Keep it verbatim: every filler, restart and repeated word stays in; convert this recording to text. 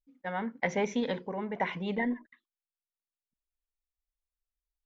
تمام، أساسي الكرنب تحديدا.